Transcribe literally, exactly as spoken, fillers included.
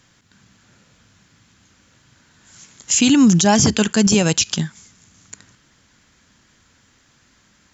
фильм в джазе только девочки